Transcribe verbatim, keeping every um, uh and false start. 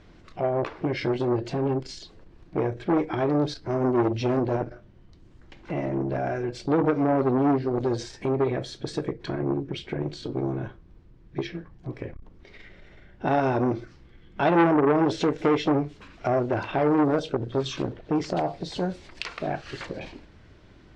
all commissioners in attendance. We have three items on the agenda, and uh, it's a little bit more than usual. Does anybody have specific time restraints, so we want to be sure? Okay. Um, item number one is certification of the hiring list for the position of police officer. That is correct.